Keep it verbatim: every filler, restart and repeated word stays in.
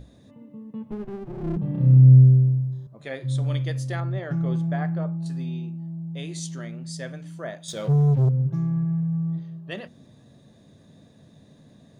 Okay, so when it gets down there, it goes back up to the A string, seventh fret. So then it